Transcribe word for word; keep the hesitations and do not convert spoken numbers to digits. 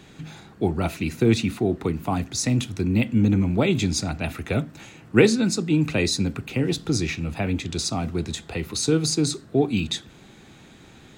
or roughly thirty-four point five percent of the net minimum wage in South Africa, residents are being placed in the precarious position of having to decide whether to pay for services or eat.